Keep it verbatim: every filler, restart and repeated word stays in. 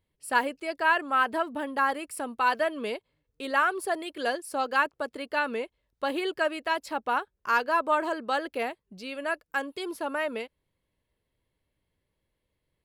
साहित्यकार माधव भण्डारीक सम्पादनमे इलामसँ निकलल सौगात पत्रिकामे पहिल कविता छपा आगाँ बढ़ल बलकेँ जीवनक अन्तिम समयमे